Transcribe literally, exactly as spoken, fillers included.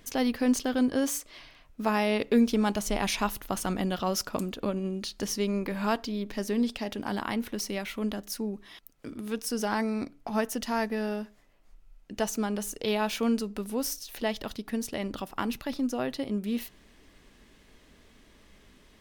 die Künstlerin ist, weil irgendjemand das ja erschafft, was am Ende rauskommt. Und deswegen gehört die Persönlichkeit und alle Einflüsse ja schon dazu. Würdest du sagen, heutzutage, dass man das eher schon so bewusst vielleicht auch die KünstlerInnen drauf ansprechen sollte, inwiefern